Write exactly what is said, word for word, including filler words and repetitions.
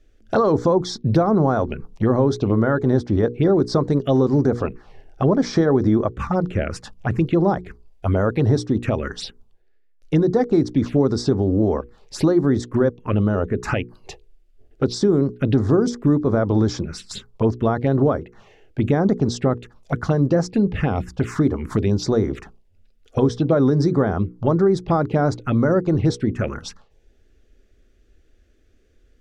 Hello, folks. Don Wildman, your host of American History Hit, here with something a little different. I want to share with you a podcast I think you'll like, American History Tellers. In the decades before the Civil War, slavery's grip on America tightened. But soon, a diverse group of abolitionists, both black and white, began to construct a clandestine path to freedom for the enslaved. Hosted by Lindsey Graham, Wondery's podcast, American History Tellers,